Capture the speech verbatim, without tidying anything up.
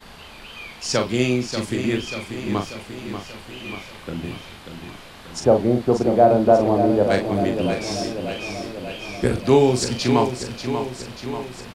Se alguém te ferir, uma, uma, uma, também. Se alguém te obrigar a andar uma milha, vai comigo. Perdoa os que te maltratam.